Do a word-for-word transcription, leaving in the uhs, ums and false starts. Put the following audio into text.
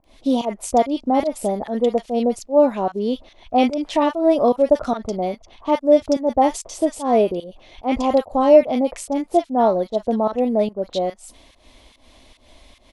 He had studied medicine under the famous Boerhaave, and in traveling over the continent, had lived in the best society, and had acquired an extensive knowledge of the modern languages.